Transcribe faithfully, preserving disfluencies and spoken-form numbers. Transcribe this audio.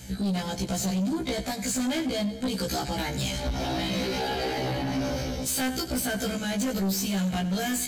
Minawati Pasarindu datang ke sana dan berikut laporannya. Satu persatu remaja berusia empat belas